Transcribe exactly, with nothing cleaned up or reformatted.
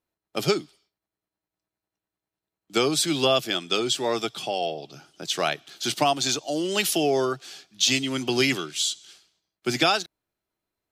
Of who? Those who love him, those who are the called. That's right. So his promise is only for genuine believers. But God's